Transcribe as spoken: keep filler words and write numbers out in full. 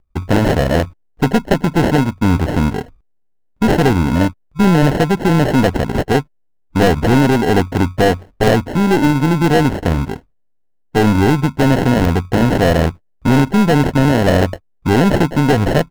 Kenara tutup satışına gitmeyi düşündü. Bu süreliğine bir münasebe firmasında çalıştı ve General Electric'te I T ile ilgili bir rol üstlendi. M B A diplomasını aldıktan sonra yönetim danışmanı olarak yoğun şekilde hesap